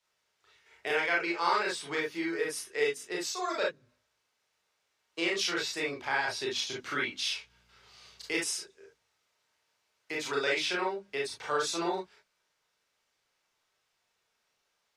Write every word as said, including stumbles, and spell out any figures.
And I got to be honest with you, it's it's it's sort of an interesting passage to preach. It's it's relational, it's personal.